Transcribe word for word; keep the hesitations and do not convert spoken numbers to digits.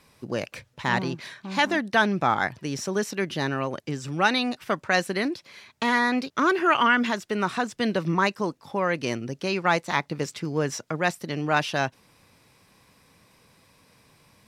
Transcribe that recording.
Wick, Patty. Mm-hmm. Heather Dunbar, the Solicitor General, is running for president, and on her arm has been the husband of Michael Corrigan, the gay rights activist who was arrested in Russia.